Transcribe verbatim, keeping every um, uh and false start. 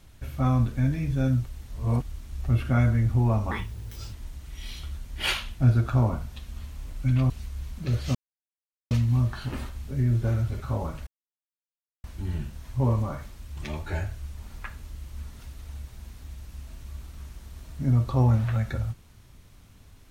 Found any then prescribing who am I as a Kohen. I know there's some monks that use that as a Kohen. Mm. Who am I? Okay. You know, Kohen like a